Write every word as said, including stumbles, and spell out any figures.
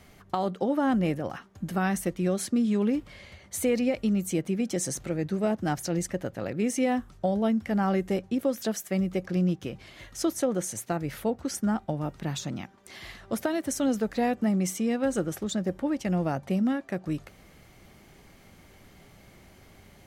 А од оваа недела, дваесет и осми јули, серија иницијативи ќе се спроведуваат на австралиската телевизија, онлайн каналите и во здравствените клиники, со цел да се стави фокус на ова прашање. Останете со нас до крајот на емисијава за да слушнете повеќе на оваа тема, како и